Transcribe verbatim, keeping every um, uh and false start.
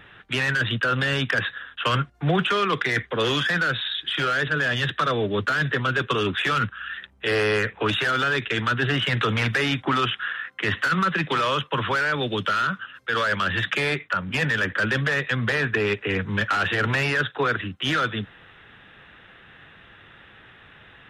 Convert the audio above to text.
vienen a citas médicas. Son mucho lo que producen las ciudades aledañas para Bogotá en temas de producción. Eh, hoy se habla de que hay más de seiscientos mil vehículos que están matriculados por fuera de Bogotá, pero además es que también el alcalde, en vez, en vez de eh, hacer medidas coercitivas de